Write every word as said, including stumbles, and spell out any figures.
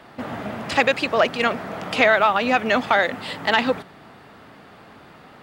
type of people, like, you don't care at all. You have no heart. And I hope